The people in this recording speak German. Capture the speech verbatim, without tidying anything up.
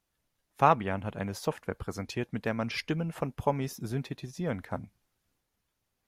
Fabian hat eine Software präsentiert, mit der man Stimmen von Promis synthetisieren kann.